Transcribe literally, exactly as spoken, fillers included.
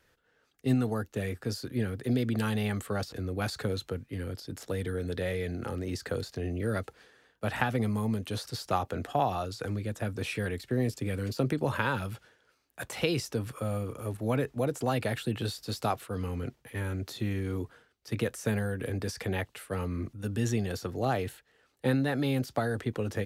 in the workday, because, you know, it may be nine a.m. for us in the West Coast, but, you know, it's it's later in the day and on the East Coast and in Europe. But having a moment just to stop and pause, and we get to have the shared experience together. And some people have a taste of of, of what it what it's like actually just to stop for a moment and to to get centered and disconnect from the busyness of life. And that may inspire people to take